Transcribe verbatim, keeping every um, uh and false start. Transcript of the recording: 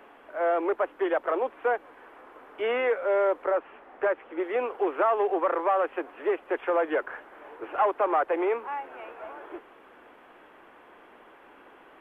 Э, мы поспели апрануцца, і э, праз пять хвілін у залу уварвалася двести чалавек з аўтаматамі.